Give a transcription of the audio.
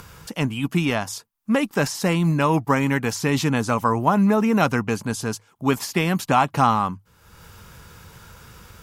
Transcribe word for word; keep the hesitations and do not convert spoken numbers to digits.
And U P S. Make the same no-brainer decision as over one million other businesses with Stamps dot com.